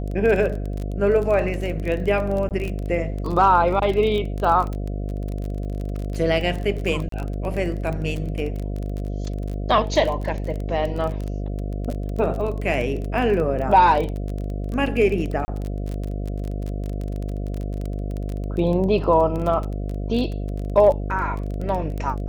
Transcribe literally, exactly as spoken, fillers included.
Non lo vuoi l'esempio? Andiamo dritte. Vai, vai dritta. C'è la carta e penna o fai tutto a mente? No, ce l'ho carta e penna. Ok, allora. Vai. Margherita. Quindi con T O A, non ta.